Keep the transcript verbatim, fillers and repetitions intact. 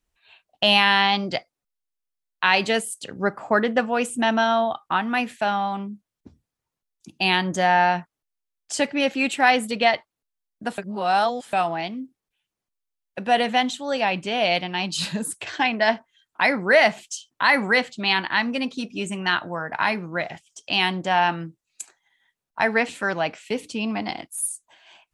And I just recorded the voice memo on my phone, and uh, took me a few tries to get the well going, but eventually I did. And I just kind of, I riffed, I riffed, man. I'm going to keep using that word. I riffed. And um, I riffed for like fifteen minutes.